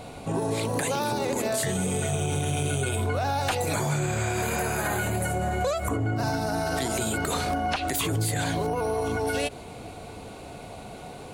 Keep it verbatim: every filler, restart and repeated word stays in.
Ligo, the future.